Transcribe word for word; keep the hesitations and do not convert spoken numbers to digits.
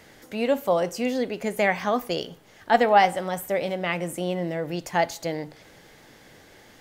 beautiful, it's usually because they're healthy. Otherwise, unless they're in a magazine and they're retouched and